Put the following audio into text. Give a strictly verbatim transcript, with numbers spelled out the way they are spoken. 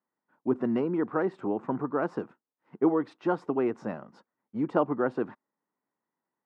with the Name Your Price tool from Progressive. It works just the way it sounds. You tell Progressive